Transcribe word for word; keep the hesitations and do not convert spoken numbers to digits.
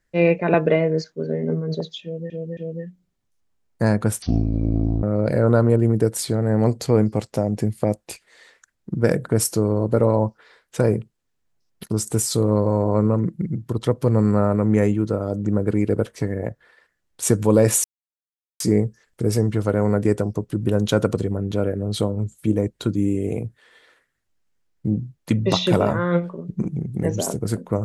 Eh, calabrese, scusami, non mangiarci l'odore. Eh, questa eh, è una mia limitazione molto importante, infatti. Beh, questo però, sai, lo stesso non- purtroppo non, non mi aiuta a dimagrire perché se volessi, per esempio, fare una dieta un po' più bilanciata, potrei mangiare, non so, un filetto di, di Pesce baccalà, bianco, mm, queste cose esatto. qua.